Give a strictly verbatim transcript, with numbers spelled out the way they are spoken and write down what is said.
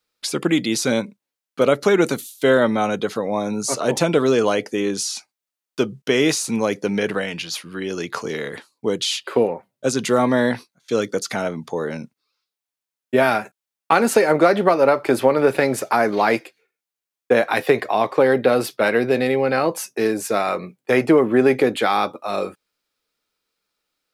They're pretty decent, but I've played with a fair amount of different ones. Oh, cool. I tend to really like these. The bass and like the mid range is really clear, which cool. As a drummer, I feel like that's kind of important. Yeah. Honestly, I'm glad you brought that up because one of the things I like that I think All Clear does better than anyone else is um, they do a really good job of